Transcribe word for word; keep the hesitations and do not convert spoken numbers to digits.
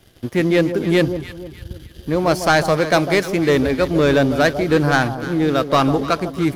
thiên nhiên tự nhiên. Nếu mà sai so với cam kết xin đền lại gấp mười lần giá trị đơn hàng cũng như là toàn bộ các cái chi